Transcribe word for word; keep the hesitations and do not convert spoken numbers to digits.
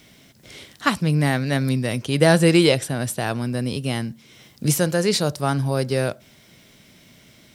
Hát még nem, nem mindenki, de azért igyekszem ezt elmondani, igen. Viszont az is ott van, hogy